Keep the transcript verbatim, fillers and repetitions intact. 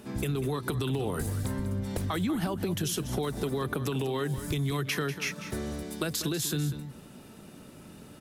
in the work of the Lord. Are you helping to support the work of the Lord in your church? Let's listen